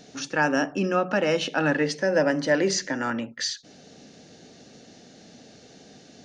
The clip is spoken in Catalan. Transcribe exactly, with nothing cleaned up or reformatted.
mostrada i no apareix a la resta d'evangelis canònics.